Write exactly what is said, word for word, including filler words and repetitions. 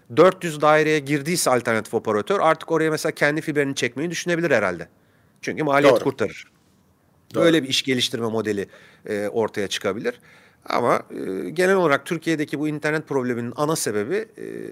dört yüz daireye girdiyse alternatif operatör artık oraya mesela kendi fiberini çekmeyi düşünebilir herhalde. Çünkü maliyet Doğru. kurtarır. Doğru. Böyle bir iş geliştirme modeli e, ortaya çıkabilir. Ama e, genel olarak Türkiye'deki bu internet probleminin ana sebebi e,